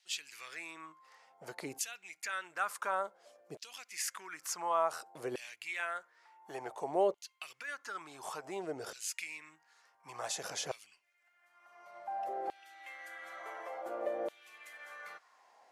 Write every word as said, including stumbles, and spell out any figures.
של דברים, וכיצד ניתן דווקא מתוך התסכול לצמוח ולהגיע למקומות הרבה יותר מיוחדים ומחזקים ממה שחשבנו.